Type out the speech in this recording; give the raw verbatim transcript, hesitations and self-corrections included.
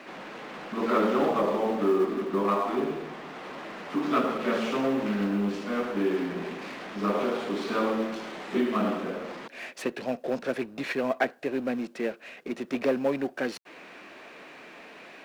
L'occasion d'abord de, de rappeler toute l'implication du ministère des, des Affaires sociales et humanitaires. Cette rencontre avec différents acteurs humanitaires était également une occasion